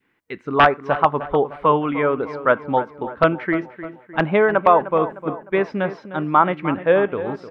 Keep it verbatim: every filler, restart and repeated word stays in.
It's like to have a portfolio that spreads multiple countries, and hearing about both the business and management hurdles